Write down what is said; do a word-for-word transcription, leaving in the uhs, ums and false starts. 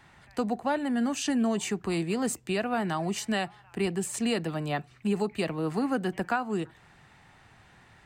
то буквально минувшей ночью появилось первое научное предисследование. Его первые выводы таковы.